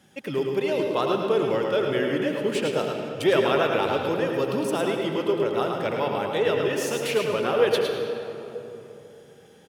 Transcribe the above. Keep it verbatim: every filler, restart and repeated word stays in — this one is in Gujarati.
એક લોકપ્રિય ઉત્પાદન પર વળતર મેળવીને ખુશ હતા, જે અમારા ગ્રાહકોને વધુ સારી કિંમતો પ્રદાન કરવા માટે અમને સક્ષમ બનાવે છે.